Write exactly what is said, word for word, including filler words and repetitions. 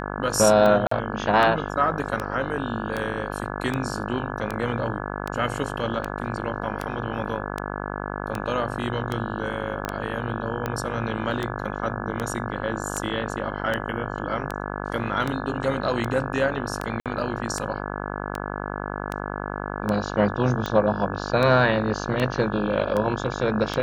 بس آه، فمش عارف. محمد سعد كان عامل آه، في الكنز دول كان جامد قوي. مش عارف شفته ولا لا، الكنز اللي هو بتاع محمد رمضان. كان طالع فيه راجل آه، ايام اللي هو مثلا الملك، كان حد ماسك جهاز سياسي او حاجه كده في الامن. كان عامل دور جامد قوي جد يعني، بس كان جامد قوي فيه الصراحه. ما سمعتوش بصراحة، بس أنا يعني سمعت ال- هو مسلسل الدشاش